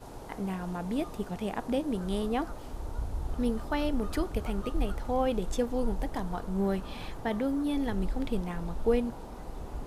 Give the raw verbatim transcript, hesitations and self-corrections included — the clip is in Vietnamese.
Bạn nào mà biết thì có thể update mình nghe nhé. Mình khoe một chút cái thành tích này thôi để chia vui cùng tất cả mọi người. Và đương nhiên là mình không thể nào mà quên